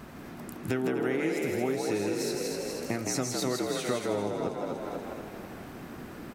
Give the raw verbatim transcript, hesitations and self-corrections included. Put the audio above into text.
There were raised voices and some sort of struggle.